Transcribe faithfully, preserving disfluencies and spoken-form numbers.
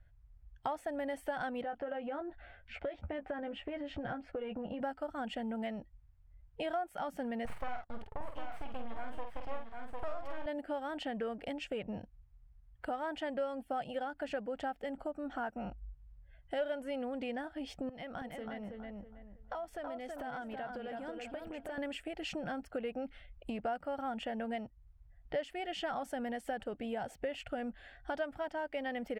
Außenminister Amiraullah Yon spricht mit seinem schwedischen Amtskollegen über Koranschändungen. Irans Außenminister und O I C-Generalsekretär verurteilen Koranschändung in Schweden. Koranschändung vor irakischer Botschaft in Kopenhagen. Hören Sie nun die Nachrichten im Einzelnen. Außenminister Amiraullah Yon spricht mit seinem schwedischen Amtskollegen über Koranschändungen. Der schwedische Außenminister Tobias Billström hat am Freitag in einem Telefon